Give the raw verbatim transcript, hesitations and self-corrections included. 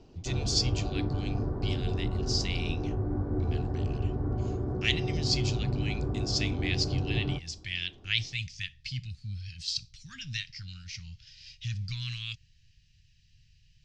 didn't see Gillette going beyond it and saying men are bad. I didn't even see Gillette going and saying masculinity is bad. I think that people who have supported that commercial have gone off